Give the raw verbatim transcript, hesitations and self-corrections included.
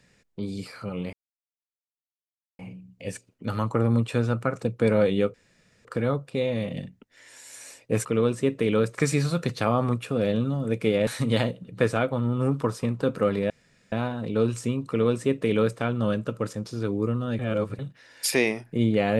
Híjole, es, no me acuerdo mucho de esa parte, pero yo creo que es que luego el siete y luego es que sí se sospechaba mucho de él, ¿no? De que ya, ya empezaba con un uno por ciento de probabilidad, y luego el cinco y luego el siete y luego estaba el noventa por ciento seguro, ¿no? De que era él. Sí. Y ya